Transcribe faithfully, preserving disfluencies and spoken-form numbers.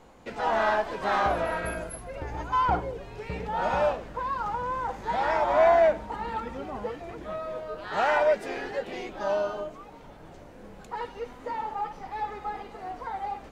At the tower. Power, power, power to the people. Thank you so much, everybody, for your turn.